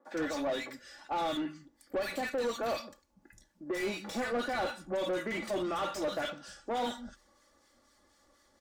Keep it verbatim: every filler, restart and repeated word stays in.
are like, um, why can't they look up? They can't look up. Well, they're being told not to look up. Well,